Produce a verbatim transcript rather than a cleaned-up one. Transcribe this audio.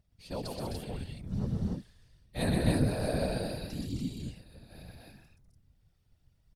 geldvordering. En, en uh, die, uh,